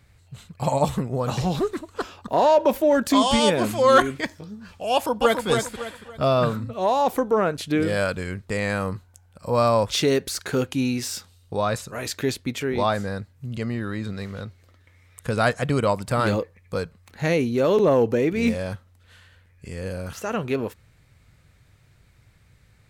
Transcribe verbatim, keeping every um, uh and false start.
All in one day. All, all before two p.m. All before, dude. All for breakfast. All for, bre- um, all for brunch, dude. Yeah, dude. Damn. Well, chips, cookies. Why? Rice Krispie treats. Why, man? Give me your reasoning, man. Because I, I do it all the time. Yo- but hey, YOLO, baby. Yeah. Yeah. I don't give a f-